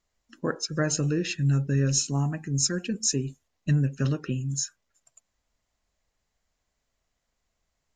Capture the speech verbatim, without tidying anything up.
supports a resolution of the Islamic insurgency in the Philippines.